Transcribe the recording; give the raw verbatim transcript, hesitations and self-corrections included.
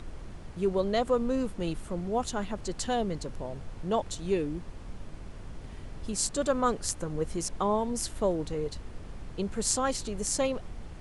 You will never move me from what I have determined upon, not you." He stood amongst them with his arms folded, in precisely the same